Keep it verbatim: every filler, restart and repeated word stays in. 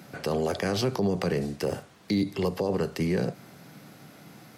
en la casa com a parenta, i la pobra tia